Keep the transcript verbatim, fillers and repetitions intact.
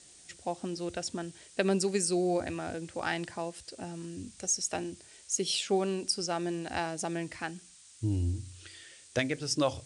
gesprochen, so dass man, wenn man sowieso immer irgendwo einkauft, ähm, dass es dann sich schon zusammen äh, sammeln kann. Hm. Dann gibt es noch